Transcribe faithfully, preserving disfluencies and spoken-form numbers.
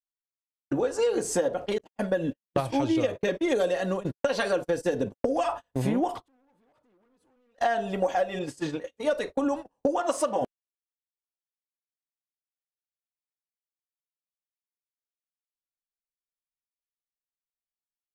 الوزير السابق يتحمل مسؤوليه كبيره لانه انتشر الفساد بقوه في وقت الان اللي محالين للسجن الاحتياطي كلهم هو نصبهم.